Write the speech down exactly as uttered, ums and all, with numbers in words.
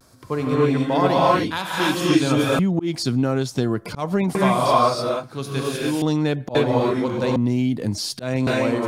putting it in your body. Athletes within a few weeks have noticed they're recovering faster because they're fueling their body with what they need and staying away